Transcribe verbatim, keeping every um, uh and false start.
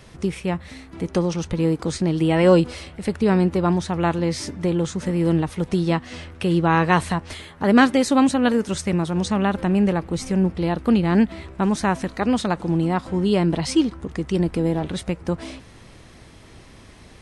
Noticia de todos los periódicos en el día de hoy. Efectivamente, vamos a hablarles de lo sucedido en la flotilla que iba a Gaza. Además de eso, vamos a hablar de otros temas. Vamos a hablar también de la cuestión nuclear con Irán. Vamos a acercarnos a la comunidad judía en Brasil, porque tiene que ver al respecto.